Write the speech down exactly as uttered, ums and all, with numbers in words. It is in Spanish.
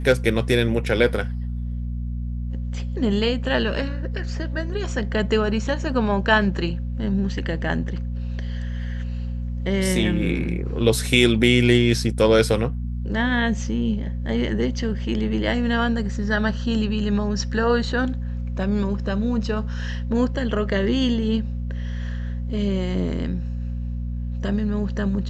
que no tienen mucha letra. Tiene letra, lo, es, es, se vendría a categorizarse como country, es música country. Eh, sí, los Hillbillies y todo eso, ¿no? Ah, sí, hay, de hecho Hillbilly, hay una banda que se llama Hillbilly Mouthsplosion, que también me gusta mucho. Me gusta el rockabilly, eh, también me gusta mucho